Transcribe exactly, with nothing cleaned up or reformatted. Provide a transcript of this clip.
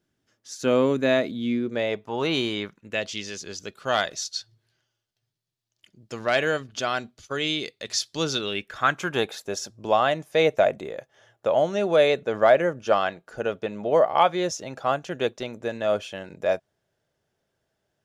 so that you may believe that Jesus is the Christ. The writer of John pretty explicitly contradicts this blind faith idea. The only way the writer of John could have been more obvious in contradicting the notion that